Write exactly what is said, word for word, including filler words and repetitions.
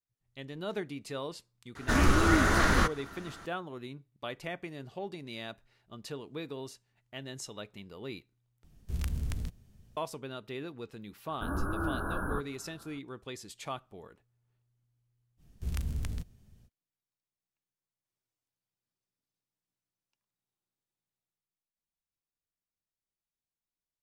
And in other details, you can now before they finish downloading by tapping and holding the app until it wiggles and then selecting delete. It's also been updated with a new font. The font Noteworthy essentially replaces Chalkboard.